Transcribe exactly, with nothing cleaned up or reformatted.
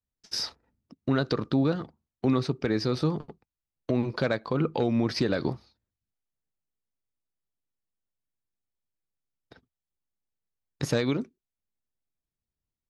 ¿Una tortuga, un oso perezoso, un caracol o un murciélago? ¿Está seguro?